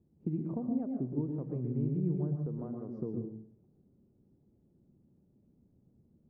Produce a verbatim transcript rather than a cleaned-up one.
He did call me up to go shopping maybe once a month or so.